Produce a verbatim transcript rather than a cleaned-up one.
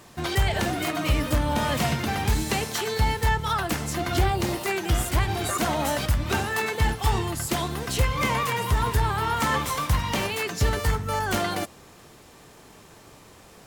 Ne önemi var? Beklemem artık, gel beni sen sar. Böyle olsun kimlere zarar? Ey canımın.